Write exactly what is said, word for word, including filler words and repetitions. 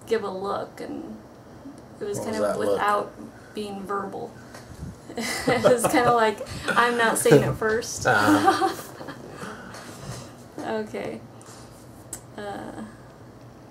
give a look, and it was what kind was of without look? being verbal. It was kind of like, I'm not saying it first. Uh-huh. Okay. Uh,